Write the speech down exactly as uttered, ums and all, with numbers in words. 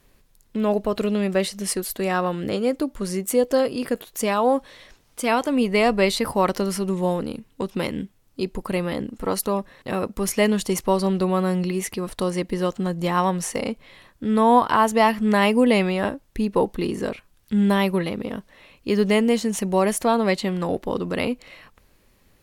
Много по-трудно ми беше да си отстоявам мнението, позицията и като цяло, цялата ми идея беше хората да са доволни от мен и покрай мен. Просто последно ще използвам дума на английски в този епизод, надявам се, но аз бях най-големия people pleaser. Най-големия. И до ден днешен се боря с това, но вече е много по-добре.